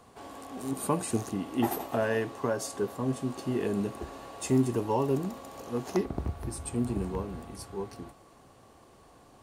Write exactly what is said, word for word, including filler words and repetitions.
function key. If I press the function key and change the volume, okay, it's changing the volume, it's working.